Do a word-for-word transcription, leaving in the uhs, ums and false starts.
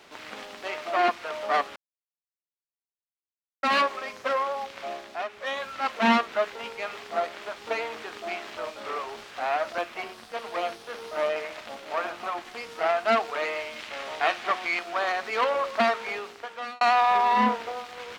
They stopped them from only two, and in upon the deacon's right, the strangest beast soon grew, and the deacon went astray, for his Snoopy ran away, and took him where the old time used to go.